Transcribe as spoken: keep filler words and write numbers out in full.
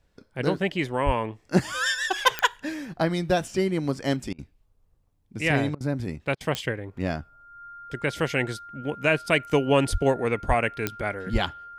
I don't think he's wrong. I mean, that stadium was empty. The yeah, stadium was empty. That's frustrating. Yeah. I think that's frustrating because that's like the one sport where the product is better. Yeah.